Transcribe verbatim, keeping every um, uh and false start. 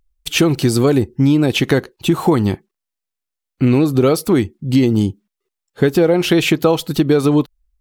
Девчонки звали не иначе как Тихоня. Ну, здравствуй, гений. Хотя раньше я считал, что тебя зовут